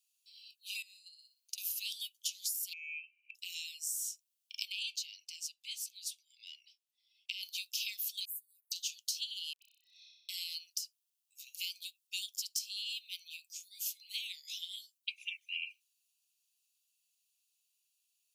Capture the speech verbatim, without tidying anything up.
You developed yourself as an agent, as a businesswoman, and you carefully selected your team, and then you built a team and you grew from there, huh? Exactly.